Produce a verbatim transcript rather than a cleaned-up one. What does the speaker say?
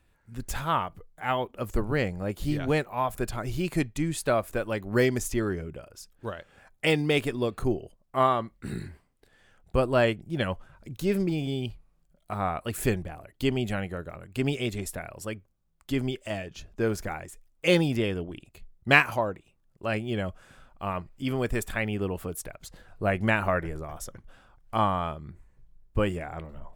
the top out of the ring. Like he yeah. went off the top. He could do stuff that like Rey Mysterio does. Right. And make it look cool. Um, but like, you know, give me uh, like Finn Balor. Give me Johnny Gargano. Give me A J Styles. Like, give me Edge. Those guys. Any day of the week. Matt Hardy. Like, you know, um, even with his tiny little footsteps. Like, Matt Hardy is awesome. Um, but yeah, I don't know.